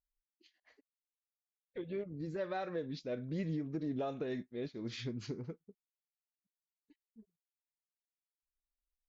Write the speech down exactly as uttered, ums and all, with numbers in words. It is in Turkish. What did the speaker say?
Çocuğu vize vermemişler. Bir yıldır İrlanda'ya gitmeye çalışıyordu.